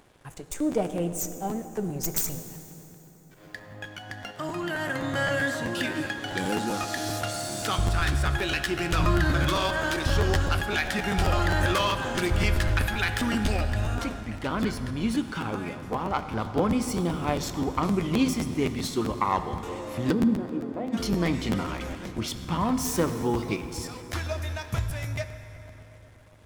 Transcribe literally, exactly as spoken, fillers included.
after two decades on the music scene. Oh, Lord of mercy. Sometimes I feel like giving up. The love, the show, I feel like giving more. The love, the gift, I feel like doing more. Dick began his music career while at La Bonnie Senior High School and released his debut solo album, Philomena, in nineteen ninety-nine, which spawned several hits.